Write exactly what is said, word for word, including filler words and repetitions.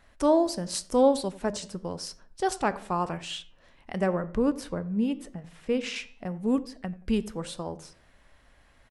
stalls and stalls of vegetables, just like Father's, and there were booths where meat and fish and wood and peat were sold.